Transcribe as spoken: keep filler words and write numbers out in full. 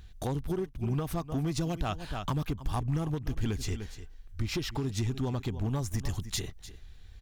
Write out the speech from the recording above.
Corporate মুনাফা কমে যাওয়াটা আমাকে ভাবনার মধ্যে ফেলেছে, বিশেষ করে যেহেতু আমাকে বোনাস দিতে হচ্ছে।